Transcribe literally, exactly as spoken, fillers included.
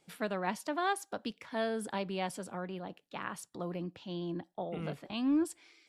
for the rest of us, but because I B S is already like gas, bloating, pain, all mm. the things,